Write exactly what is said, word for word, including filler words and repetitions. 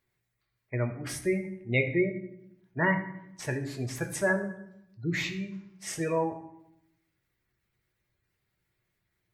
Jenom ústy? Někdy? Ne, celým svým srdcem, duší, silou.